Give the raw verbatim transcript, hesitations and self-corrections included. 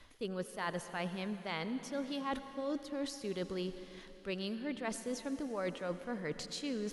Nothing would satisfy him then till he had clothed her suitably, bringing her dresses from the wardrobe for her to choose.